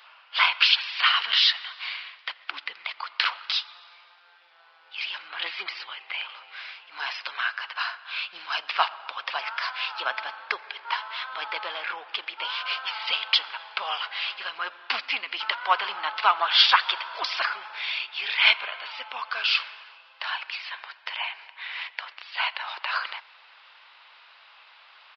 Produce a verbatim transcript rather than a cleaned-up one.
lepše, savršeno, da budem neko drugi. Jer ja mrzim svoje telo i moja stomaka dva, i moja dva podvaljka, i ova dva dupeta, moje debele ruke bi da ih isečem na pola, i ove moje butine bih da podelim na dva, moje šake da usahnu i rebra da se pokažu. Daj mi samo tren da od sebe odahnem.